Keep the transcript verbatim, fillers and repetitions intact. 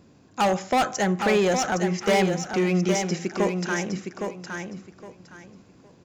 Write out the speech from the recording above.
Our thoughts and prayers are with them during this difficult time.